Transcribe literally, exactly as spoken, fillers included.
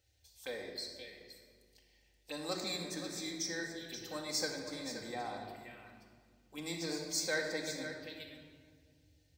phase. Then looking to the future, to twenty seventeen and beyond, we need to start taking